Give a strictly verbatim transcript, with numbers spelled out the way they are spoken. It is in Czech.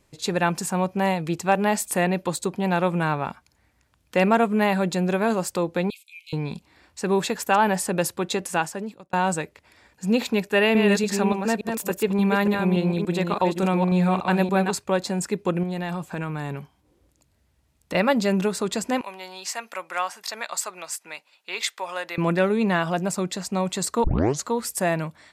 či v rámci samotné výtvarné scény postupně narovnává. Téma rovného genderového zastoupení v umění sebou však stále nese bezpočet zásadních otázek, z nichž některé měří v samotné podstatě vnímání umění buď jako autonomního, anebo jako společensky podmíněného fenoménu. Téma genderu v současném umění jsem probral se třemi osobnostmi, jejichž pohledy modelují náhled na současnou českou uměleckou scénu